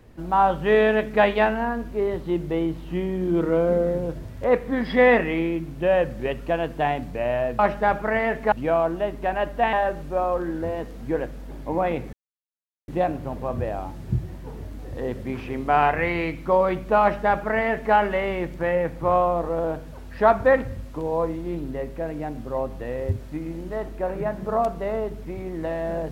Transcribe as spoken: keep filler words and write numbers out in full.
Mazur Cayanan qui est bien sûr. Et puis chérie, de butte canatin bête. Je t'apprête violette canatin, violette, violette. Oui, les termes sont pas bien. Et puis chez Marie, coïta, je t'apprête qu'elle est fait fort. Chabelle, coïnette, carrière brodette, filette, carrière brodette, filette.